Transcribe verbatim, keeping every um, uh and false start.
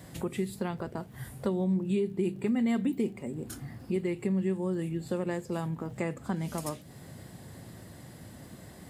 कुछ इस तरह का था। तो वो ये देख के मैंने अभी देखा है, ये ये देख के मुझे वो यूसुफ अलैहिस्सलाम का कैद खाने का वक्त